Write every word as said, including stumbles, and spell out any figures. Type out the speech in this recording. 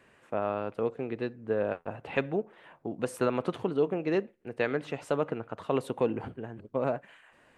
ف The Walking Dead آه، هتحبه. و- بس لما تدخل The Walking Dead ما تعملش حسابك انك هتخلصه كله لان هو